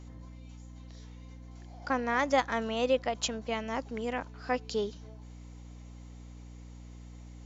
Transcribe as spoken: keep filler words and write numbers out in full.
Канада, Америка, чемпионат мира, хоккей.